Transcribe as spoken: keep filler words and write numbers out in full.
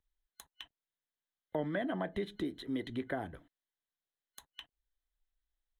Omena matich tich mit gi kado